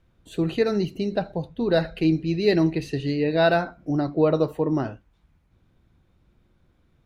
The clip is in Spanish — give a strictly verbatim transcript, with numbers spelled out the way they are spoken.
surgieron distintas posturas que impidieron que se llegara un acuerdo formal.